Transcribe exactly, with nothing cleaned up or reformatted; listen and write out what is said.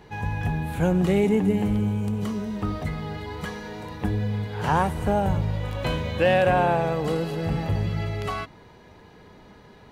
From day to day, I thought that I was